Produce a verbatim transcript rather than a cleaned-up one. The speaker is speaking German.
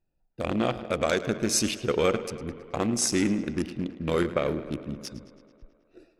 Danach erweiterte sich der Ort mit ansehnlichen Neubaugebieten.